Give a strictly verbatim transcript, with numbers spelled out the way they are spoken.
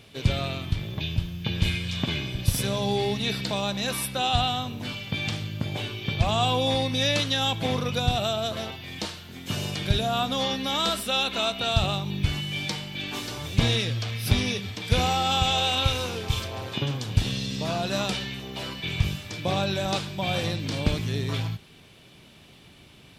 беда. Все у них по местам, а у меня пурга. Глянул назад, а там нифига. Болят, болят мои ноги.